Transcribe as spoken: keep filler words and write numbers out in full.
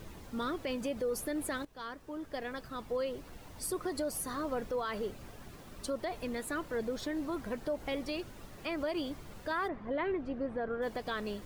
मां पंहिंजे दोस्तनि सां कारपूल करण खां पोइ सुख जो साह वरितो आहे, छो त इन सां प्रदूषण बि घटि थो फैलिजे ऐं वरी कार हलाइण जी बि ज़रूरत कान्हे।